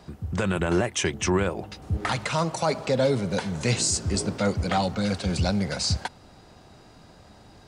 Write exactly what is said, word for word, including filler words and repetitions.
than an electric drill. I can't quite get over that this is the boat that Alberto is lending us.